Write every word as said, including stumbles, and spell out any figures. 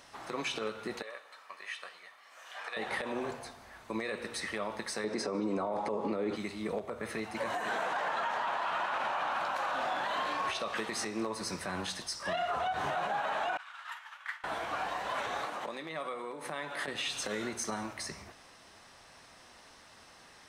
Darum steht ihr dort und ich stehe hier. Ihr habt keinen Mut. Und mir hat der Psychiater gesagt, ich soll meine Nahtodneugier hier oben befriedigen. Statt wieder sinnlos aus dem Fenster zu kommen. Als ich mich aufhängen wollte, war die Zeile zu lang.